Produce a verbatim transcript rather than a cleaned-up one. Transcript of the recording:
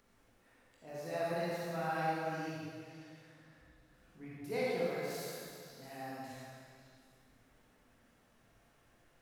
as evidenced by the ridiculous and